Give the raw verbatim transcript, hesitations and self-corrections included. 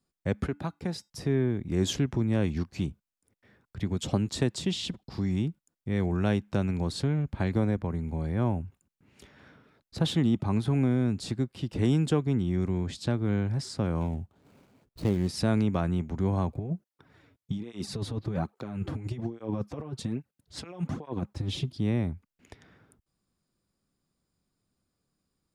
애플 팟캐스트 예술 분야 육 위, 그리고 전체 칠십구 위에 올라 있다는 것을 발견해 버린 거예요. 사실 이 방송은 지극히 개인적인 이유로 시작을 했어요. 제 일상이 많이 무료하고 일에 있어서도 약간 동기부여가 떨어진 슬럼프와 같은 시기에